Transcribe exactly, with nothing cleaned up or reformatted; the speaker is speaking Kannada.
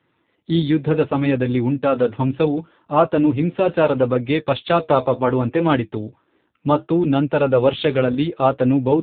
ಈ ಯುದ್ಧದ ಸಮಯದಲ್ಲಿ ಉಂಟಾದ ಧ್ವಂಸವು ಆತನು ಹಿಂಸಾಚಾರದ ಬಗ್ಗೆ ಪಶ್ಚಾತ್ತಾಪ ಪಡುವಂತೆ ಮಾಡಿತು, ಮತ್ತು ನಂತರದ ವರ್ಷಗಳಲ್ಲಿ ಆತನು ಬೌದ್ಧ